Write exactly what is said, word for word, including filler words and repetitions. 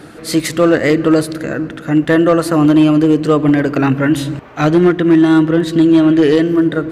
Six dollar eight dollars ten டாலர்ஸை வந்து நீங்கள் வந்து வித்ட்ரா பண்ணி எடுக்கலாம் ஃப்ரெண்ட்ஸ். அது மட்டும் இல்லாமல் ஃப்ரெண்ட்ஸ் நீங்கள் வந்து ஏர்ன் பண்ணுற